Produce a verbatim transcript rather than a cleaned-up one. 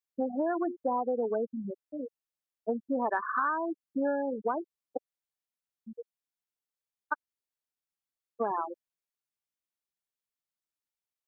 Her hair was gathered away from her face, and she had a high, pure, white brow.